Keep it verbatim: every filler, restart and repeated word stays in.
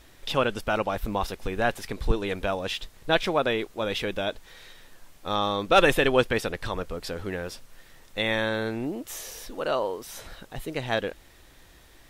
killed at this battle by Themistocles. That is completely embellished. Not sure why they why they showed that. Um, but they said it was based on a comic book, so who knows. And what else? I think I had it.